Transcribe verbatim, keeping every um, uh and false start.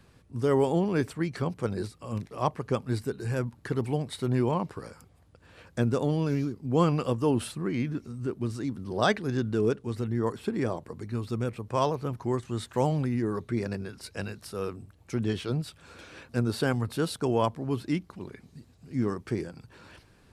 There were only three companies, uh, opera companies, that have, could have launched a new opera. And the only one of those three that was even likely to do it was the New York City Opera, because the Metropolitan, of course, was strongly European in its, in its uh, traditions, and the San Francisco Opera was equally European.